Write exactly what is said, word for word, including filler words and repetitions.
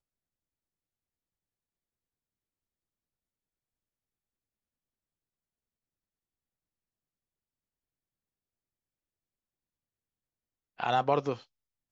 انا برضو